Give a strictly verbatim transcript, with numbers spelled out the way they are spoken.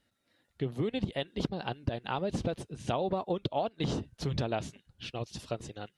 Gewöhne dich endlich mal an, deinen Arbeitsplatz sauber und ordentlich zu hinterlassen, schnauzte Franz ihn an.